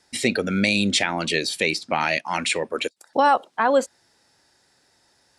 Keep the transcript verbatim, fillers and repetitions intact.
think are the main challenges faced by onshore participants? Well, I was